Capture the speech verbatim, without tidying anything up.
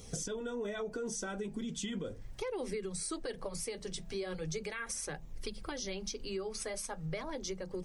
A ação não é alcançada em Curitiba. Quer ouvir um super concerto de piano de graça? Fique com a gente e ouça essa bela dica cultural.